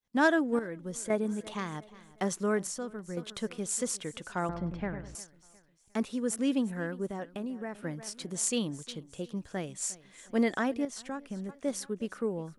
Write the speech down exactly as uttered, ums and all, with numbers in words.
Not a word was said in the cab as Lord Silverbridge took his sister to Carlton Terrace, and he was leaving her without any reference to the scene which had taken place, when an idea struck him that this would be cruel.